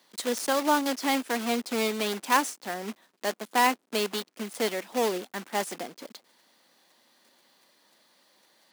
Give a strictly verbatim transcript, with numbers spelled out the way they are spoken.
which was so long a time for him to remain taciturn that the fact may be considered wholly unprecedented.